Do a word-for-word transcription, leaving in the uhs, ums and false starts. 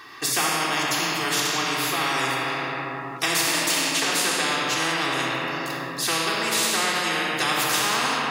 Psalm nineteen, verse twenty-five, and it's going to teach us about journaling. So let me start here.